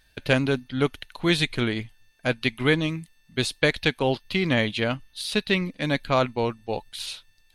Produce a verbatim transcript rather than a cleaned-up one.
The attendant looked quizzically at the grinning, bespectacled teenager sitting in a cardboard box.